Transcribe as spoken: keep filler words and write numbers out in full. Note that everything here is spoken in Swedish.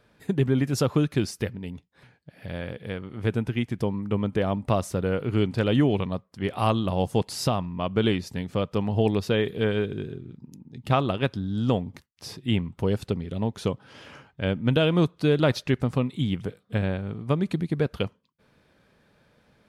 det blir lite så sjukhusstämning. Jag vet inte riktigt om de inte är anpassade runt hela jorden att vi alla har fått samma belysning för att de håller sig eh, kalla rätt långt in på eftermiddagen också. Eh, men däremot eh, lightstrippen från Eve eh, var mycket mycket bättre.